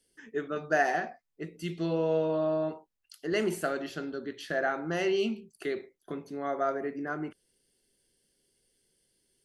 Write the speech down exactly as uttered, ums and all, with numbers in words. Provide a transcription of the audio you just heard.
E vabbè, e tipo, e lei mi stava dicendo che c'era Mary che continuava a avere dinamiche